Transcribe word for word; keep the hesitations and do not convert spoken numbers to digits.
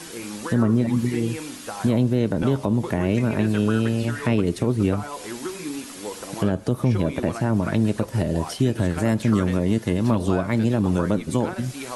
Nhưng mà như anh về như anh về bạn biết có một cái mà anh ấy hay ở chỗ gì không? Là tôi không hiểu tại sao mà anh ấy có thể là chia thời gian cho nhiều người như thế, mặc dù anh ấy là một người bận rộn.